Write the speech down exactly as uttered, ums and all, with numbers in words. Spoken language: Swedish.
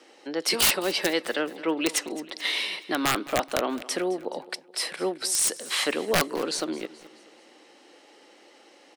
Det tycker jag är ett roligt ord när man pratar om tro och trosfrågor som ju